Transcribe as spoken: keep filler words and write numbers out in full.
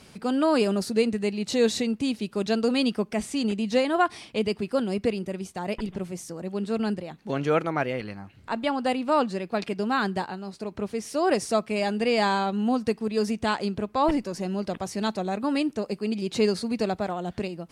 Con noi è uno studente del liceo scientifico Gian Domenico Cassini di Genova ed è qui con noi per intervistare il professore. Buongiorno Andrea. Buongiorno Maria Elena. Abbiamo da rivolgere qualche domanda al nostro professore. So che Andrea ha molte curiosità in proposito, sei molto appassionato all'argomento e quindi gli cedo subito la parola, prego.